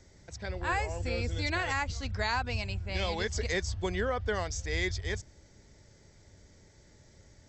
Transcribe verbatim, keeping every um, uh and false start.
That's kind of where I arm see. Goes, so you're not actually grabbing anything. No, it's it's when you're up there on stage, it's